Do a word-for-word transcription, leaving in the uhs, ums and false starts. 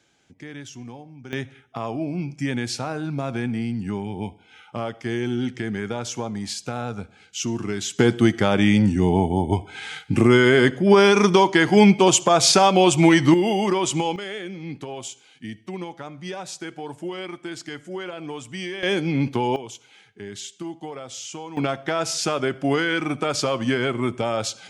Que eres un hombre, aún tienes alma de niño, aquel que me da su amistad, su respeto y cariño. Recuerdo que juntos pasamos muy duros momentos y tú no cambiaste por fuertes que fueran los vientos. Es tu corazón una casa de puertas abiertas